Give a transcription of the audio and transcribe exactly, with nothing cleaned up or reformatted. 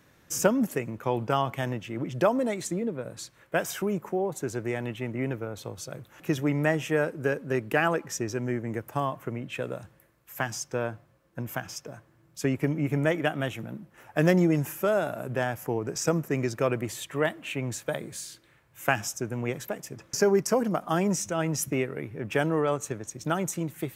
something called dark energy, which dominates the universe, about three quarters of the energy in the universe or so, because we measure that the galaxies are moving apart from each other faster and faster. So you can, you can make that measurement. And then you infer, therefore, that something has got to be stretching space faster than we expected. So we're talking about Einstein's theory of general relativity. It's nineteen fifty.